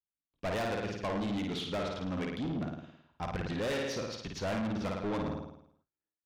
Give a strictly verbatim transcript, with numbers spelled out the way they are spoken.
Порядок исполнения государственного гимна определяется специальным законом.